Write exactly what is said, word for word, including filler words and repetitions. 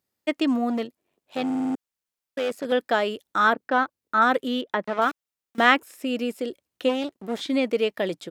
രണ്ടായിരത്തിമൂന്നിൽ Henry റേസുകൾക്കായി ആർക്കാ RE അഥവാ max സീരീസിൽ കെയ്ൽ ബുഷിനെതിരെ കളിച്ചു.